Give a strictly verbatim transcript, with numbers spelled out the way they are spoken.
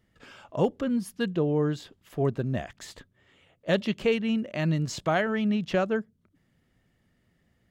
opens the doors for the next, educating and inspiring each other.